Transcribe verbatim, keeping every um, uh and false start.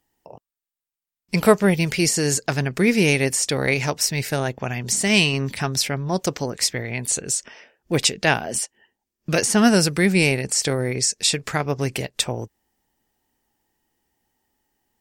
Incorporating pieces of an abbreviated story helps me feel like what I'm saying comes from multiple experiences, which it does. But some of those abbreviated stories should probably get told.